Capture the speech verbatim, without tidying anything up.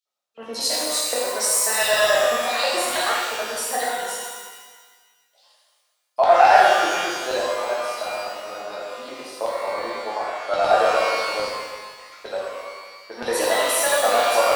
ما عنديش أي مشكلة، بس أنت حاجز تحت والّا لسه هتحجز؟ آه، أنا عارف إن في نزولات كمان الساعة يعني في إصابات مواليد جمعة، فأنا عادي أروح أحجز برضه، مش مشكلة يعني.